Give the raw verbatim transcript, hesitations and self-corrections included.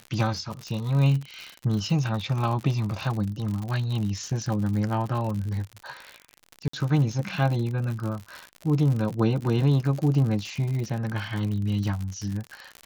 比较少见，因为你现场去捞，毕竟不太稳定嘛，万一你失手的没捞到呢，对吧？就除非你是开了一个那个固定的围围了一个固定的区域在那个海里面养殖，